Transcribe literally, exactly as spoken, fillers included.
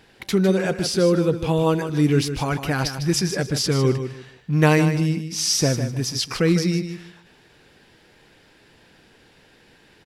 To another episode of the Pawn Leaders Podcast. This is episode ninety-seven. This is crazy.